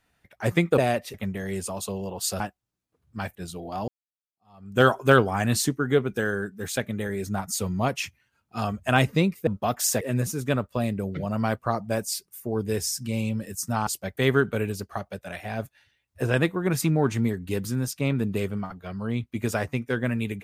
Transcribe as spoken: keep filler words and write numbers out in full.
I think that secondary is also a little set my as well. Um, their their line is super good, but their their secondary is not so much. Um, and I think the Bucs sec- and this is going to play into one of my prop bets for this game. It's not a spec favorite, but it is a prop bet that I have. Is I think we're going to see more Jahmyr Gibbs in this game than David Montgomery, because I think they're going to need a